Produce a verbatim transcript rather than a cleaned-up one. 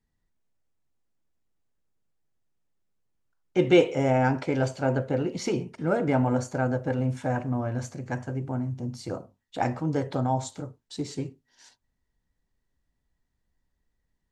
E beh, eh, anche la strada per l'inferno, sì, noi abbiamo la strada per l'inferno e la stregata di buone intenzioni, c'è anche un detto nostro, sì, sì.